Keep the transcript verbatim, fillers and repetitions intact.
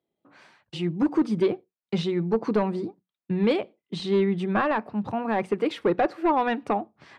J'ai eu beaucoup d'idées, j'ai eu beaucoup d'envie, mais j'ai eu du mal à comprendre et à accepter que je ne pouvais pas tout faire en même temps.